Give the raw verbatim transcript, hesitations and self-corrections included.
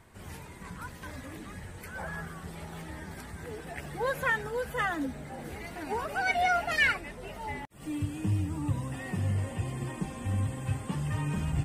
우산 우산 우산이 우산